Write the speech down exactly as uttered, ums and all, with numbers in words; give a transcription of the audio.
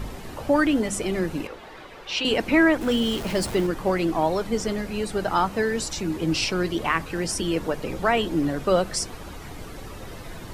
recording this interview. She apparently has been recording all of his interviews with authors to ensure the accuracy of what they write in their books.